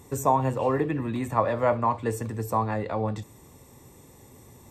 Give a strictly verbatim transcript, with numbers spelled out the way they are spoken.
The song has already been released. However, I've not listened to the song. I, I wanted